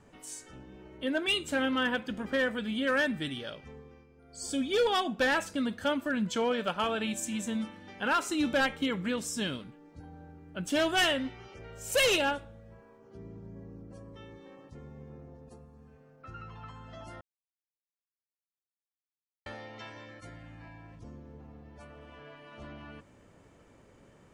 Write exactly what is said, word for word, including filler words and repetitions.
In the meantime, I have to prepare for the year-end video. So you all bask in the comfort and joy of the holiday season, and I'll see you back here real soon. Until then, see ya!